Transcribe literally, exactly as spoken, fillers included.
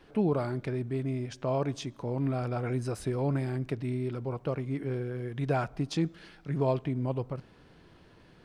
anche dei beni storici con la, la realizzazione anche di laboratori eh, didattici rivolti in modo particolare